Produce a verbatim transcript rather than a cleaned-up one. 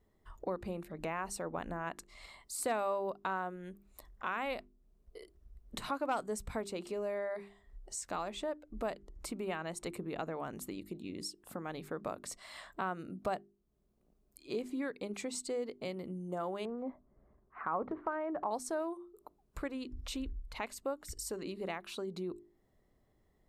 or paying for gas or whatnot. So um, I talk about this particular scholarship, but to be honest, it could be other ones that you could use for money for books. Um, but if you're interested in knowing how to find also pretty cheap textbooks so that you could actually do